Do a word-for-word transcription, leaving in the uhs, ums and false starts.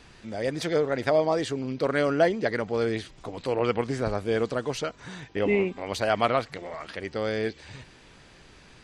Me habían dicho que organizaba Madison un torneo online, ya que no podéis, como todos los deportistas, hacer otra cosa. Digo, sí. Vamos a llamarlas, que bueno, Angelito es